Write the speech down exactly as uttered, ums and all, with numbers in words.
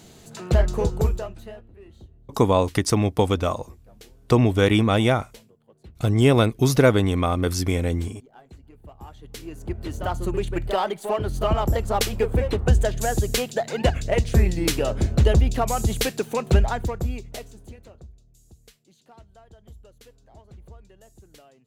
Rokoval, keď som mu povedal: tomu verím aj ja. A nie len uzdravenie máme v zmierení.